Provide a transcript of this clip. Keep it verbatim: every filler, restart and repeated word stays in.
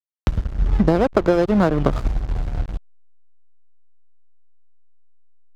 Давай поговорим о рыбах.